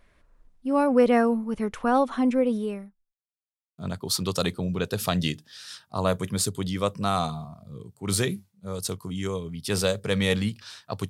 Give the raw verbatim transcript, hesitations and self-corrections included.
Your widow with her twelve hundred a year. Nakousem to tady, komu budete fandit. Ale pojďme se podívat na kurzy celkovýho vítěze Premier League a pojďme